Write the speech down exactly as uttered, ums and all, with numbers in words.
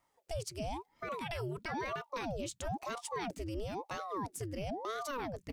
ಇತ್ತೀಚೆಗೆ ಹೊರಗಡೆ ಊಟ ಮಾಡಕ್ ನಾನು ಎಷ್ಟೊಂದು ಖರ್ಚು ಮಾಡ್ತಿದೀನಿ ಅಂತ ಯೋಚಿಸಿದ್ರೆ ಬೇಜಾರಾಗುತ್ತೆ.